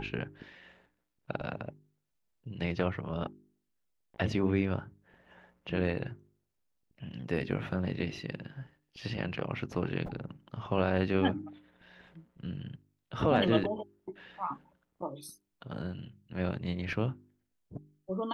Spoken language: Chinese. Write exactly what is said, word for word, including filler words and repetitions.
是呃那个叫什么 S U V 嘛之类的。嗯，对，就是分类这些。之前主要是做这个，后来就嗯，后来就嗯，没有，你你说。我说那